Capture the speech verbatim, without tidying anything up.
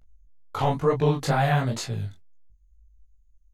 Comparable diameter.